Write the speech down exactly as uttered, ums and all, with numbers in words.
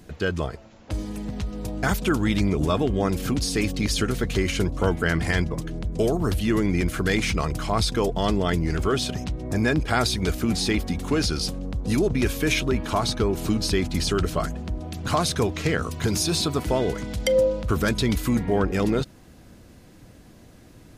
deadline. After reading the Level one Food Safety Certification Program Handbook or reviewing the information on Costco Online University and then passing the food safety quizzes, you will be officially Costco Food Safety Certified. Costco Care consists of the following: preventing foodborne illness,